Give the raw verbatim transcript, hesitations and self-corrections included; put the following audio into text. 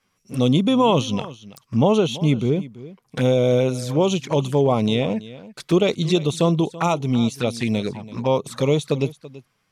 No niby można. Możesz niby e, złożyć odwołanie, które idzie do sądu administracyjnego, bo skoro jest to de-